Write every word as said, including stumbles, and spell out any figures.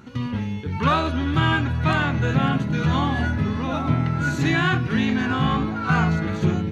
It blows my mind to find that I'm still on the road. See, I'm dreaming on the outskirts of